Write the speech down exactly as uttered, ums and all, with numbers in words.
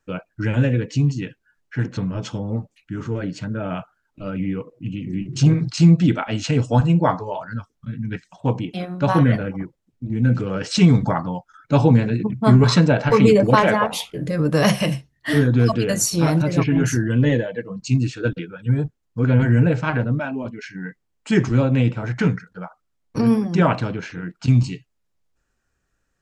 对人类这个经济是怎么从，比如说以前的呃与与与金金币吧，以前有黄金挂钩啊，人的呃那个货币，到后面明白。的与与那个信用挂钩，到后面的比如说现在它是以货币的发国债挂钩。家史，对不对？对对对，货币的起它它源这其实就是种东西。人类的这种经济学的理论，因为我感觉人类发展的脉络就是最主要的那一条是政治，对吧？呃，第嗯，二条就是经济，